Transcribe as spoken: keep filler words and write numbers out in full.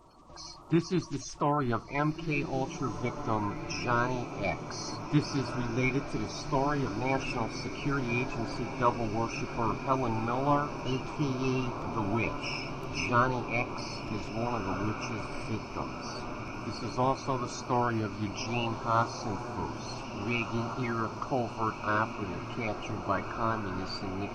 This is the story of M K Ultra victim Johnny X. This is related to the story of National Security Agency devil worshipper Helen Miller, aka The Witch. Johnny X is one of the witch's victims. This is also the story of Eugene Hasenfuss, Reagan-era covert operative captured by communists in